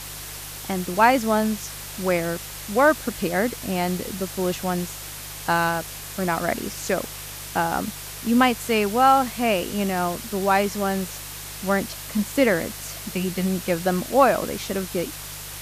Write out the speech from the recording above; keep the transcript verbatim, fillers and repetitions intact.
And the wise ones were were prepared, and the foolish ones uh, were not ready. So um, you might say, well, hey, you know, the wise ones weren't considerate. They didn't give them oil. They should have get,